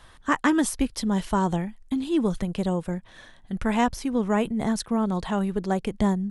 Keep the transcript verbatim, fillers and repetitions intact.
I, I must speak to my father, and he will think it over, and perhaps he will write and ask Ronald how he would like it done.